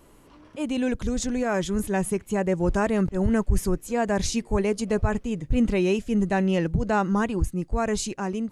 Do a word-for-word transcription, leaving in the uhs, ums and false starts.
Edilul Clujului a ajuns la secția de votare împreună cu soția, dar și colegii de partid, printre ei fiind Daniel Buda, Marius Nicoară și Alin